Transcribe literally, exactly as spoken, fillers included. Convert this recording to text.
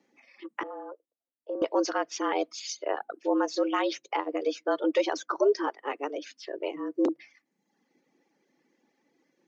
äh, in unserer Zeit, äh, wo man so leicht ärgerlich wird und durchaus Grund hat, ärgerlich zu werden.